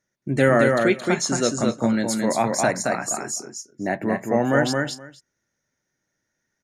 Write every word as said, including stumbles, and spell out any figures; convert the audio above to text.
There are, there are three classes, classes of components, components for oxide classes: network formers,